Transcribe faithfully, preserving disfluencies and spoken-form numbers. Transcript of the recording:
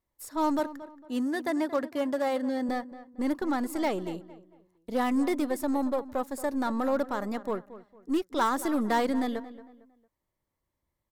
Homework ഇന്ന് തന്നെ കൊടുക്കേണ്ടതായിരുന്നു എന്ന് നിനക്ക് മനസ്സിലായില്ലേ? രണ്ട് ദിവസം മുമ്പ് പ്രൊഫസർ നമ്മളോട് പറഞ്ഞപ്പോൾ നീ ക്ലാസ്സിൽ ഉണ്ടായിരുന്നല്ലോ.